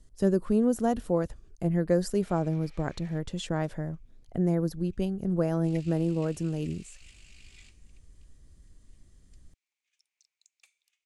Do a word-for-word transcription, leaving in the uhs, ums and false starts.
So the queen was led forth, and her ghostly father was brought to her to shrive her, and there was weeping and wailing of many lords and ladies.